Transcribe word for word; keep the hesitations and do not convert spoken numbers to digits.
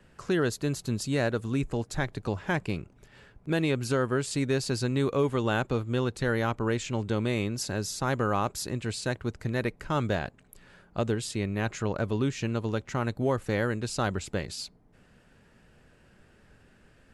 clearest instance yet of lethal tactical hacking. Many observers see this as a new overlap of military operational domains as cyber ops intersect with kinetic combat. Others see a natural evolution of electronic warfare into cyberspace.